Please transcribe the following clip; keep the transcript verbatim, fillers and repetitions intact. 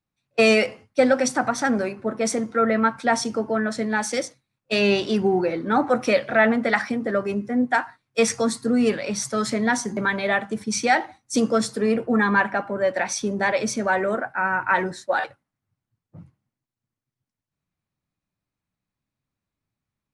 eh, qué es lo que está pasando y por qué es el problema clásico con los enlaces eh, y Google, ¿no? Porque realmente la gente lo que intenta es construir estos enlaces de manera artificial sin construir una marca por detrás, sin dar ese valor a, al usuario.